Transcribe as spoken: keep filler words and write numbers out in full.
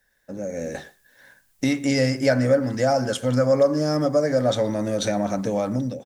O sea que- Y, y- y a nivel mundial, después de Bolonia, me parece que es la segunda universidad más antigua del mundo.